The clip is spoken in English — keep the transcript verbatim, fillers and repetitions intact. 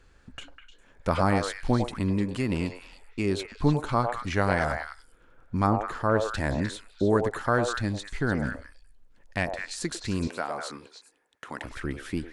The highest point in New Guinea is Puncak Jaya, Mount Carstens, or the Carstens Pyramid, at sixteen thousand twenty-three feet.